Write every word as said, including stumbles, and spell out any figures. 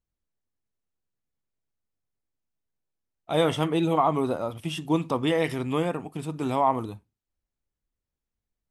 ايوه مش فاهم ايه اللي هو عمله ده، مفيش جون طبيعي غير نوير ممكن يصد اللي هو عمله ده.